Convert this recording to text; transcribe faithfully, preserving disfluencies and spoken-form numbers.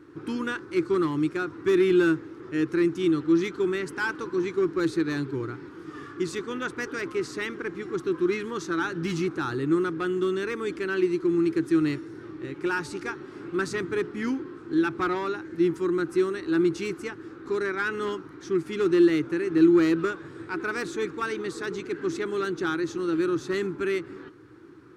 Fortuna economica per il eh, Trentino, così come è stato, così come può essere ancora. Il secondo aspetto è che sempre più questo turismo sarà digitale, non abbandoneremo i canali di comunicazione eh, classica, ma sempre più la parola, l'informazione, l'amicizia correranno sul filo dell'etere, del web, attraverso il quale i messaggi che possiamo lanciare sono davvero sempre